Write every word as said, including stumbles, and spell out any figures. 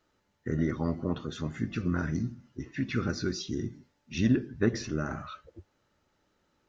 Elle y rencontre son futur mari et futur associé, Gilles Vexlaar.